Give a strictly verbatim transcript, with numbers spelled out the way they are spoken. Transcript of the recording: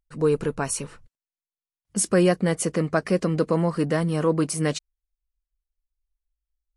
боєприпасів. З п'ятнадцятим пакетом допомоги Данія робить значні